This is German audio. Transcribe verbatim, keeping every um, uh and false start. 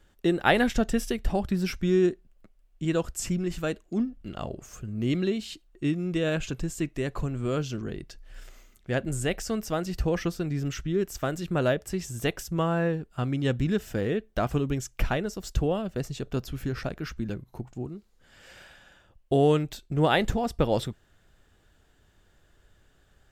In einer Statistik taucht dieses Spiel jedoch ziemlich weit unten auf, nämlich in der Statistik der Conversion Rate. Wir hatten sechsundzwanzig Torschüsse in diesem Spiel, zwanzig mal Leipzig, sechs mal Arminia Bielefeld, davon übrigens keines aufs Tor. Ich weiß nicht, ob da zu viele Schalke-Spieler geguckt wurden. Und nur ein Tor ist bei rausgekommen.